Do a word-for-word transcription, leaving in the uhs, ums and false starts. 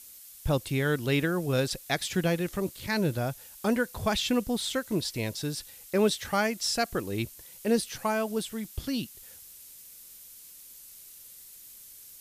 Peltier later was extradited from Canada under questionable circumstances and was tried separately, and his trial was replete